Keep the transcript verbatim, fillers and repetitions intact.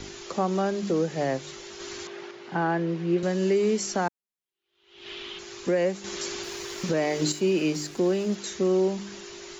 common to have unevenly sized breasts when she is going through